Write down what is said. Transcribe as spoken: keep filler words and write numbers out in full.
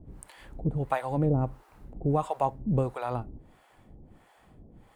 กูโทรไปเขาก็ไม่รับกูว่าเขาบล็อกเบอร์กูแล้วล่ะ